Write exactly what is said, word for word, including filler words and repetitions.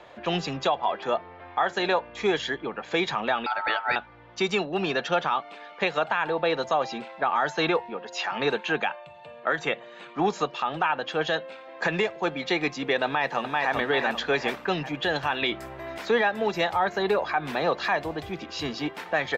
中型轿跑车。而 C 六 确实有着非常亮丽的外观，接近五米的车长，配合大溜背的造型，让 R C 六 有着强烈的质感。而且如此庞大的车身，肯定会比这个级别的迈腾、凯美瑞等车型更具震撼力。虽然目前 R C 六 还没有太多的具体信息，但是